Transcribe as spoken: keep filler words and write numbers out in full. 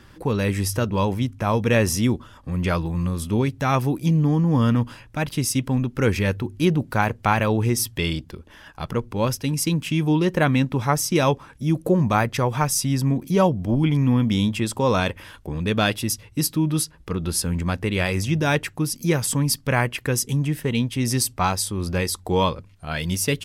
Colégio Estadual Vital Brasil, onde alunos do oitavo e nono ano participam do projeto Educar para o Respeito. A proposta incentiva o letramento racial e o combate ao racismo e ao bullying no ambiente escolar, com debates, estudos, produção de materiais didáticos e ações práticas em diferentes espaços da escola. A iniciativa